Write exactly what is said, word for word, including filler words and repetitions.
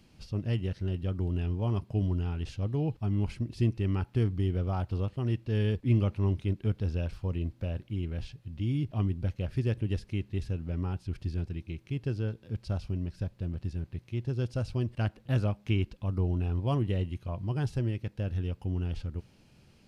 Viszont egyetlen egy adó nem van, a kommunális adó, ami most szintén már több éve változatlan. Itt ingatlanonként ötezer forint per éves díj, amit be kell fizetni, hogy ez két részletben március tizenötödikéig kétezer-ötszáz forint, meg szeptember tizenötödikéig kétezer-ötszáz forint. Tehát ez a két adó nem van, ugye egyik a magánszemélyeket terheli a kommunális adó,